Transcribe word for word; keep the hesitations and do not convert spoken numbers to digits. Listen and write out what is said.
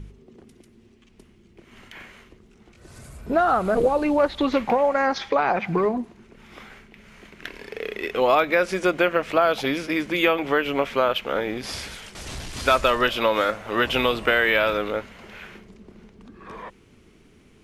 Nah, man, Wally West was a grown-ass Flash, bro. Well, I guess he's a different Flash. He's he's the young version of Flash, man. He's not the original, man. Original's Barry Allen, man.